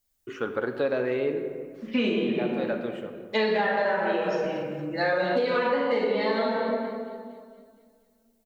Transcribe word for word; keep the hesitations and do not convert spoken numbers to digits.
Tuyo, el perrito era de él y el gato Sí, era tuyo. el gato era mío, sí. La verdad es que yo antes tenía